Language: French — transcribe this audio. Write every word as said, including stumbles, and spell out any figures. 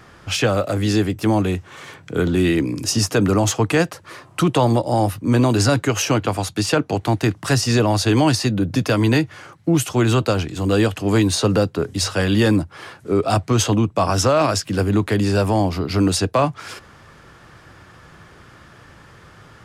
chercher à, à viser effectivement les, les systèmes de lance-roquettes, tout en, en menant des incursions avec la force spéciale pour tenter de préciser le renseignement, essayer de déterminer où se trouvaient les otages. Ils ont d'ailleurs trouvé une soldate israélienne, euh, un peu sans doute par hasard. Est-ce qu'ils l'avaient localisée avant ? je, je ne le sais pas.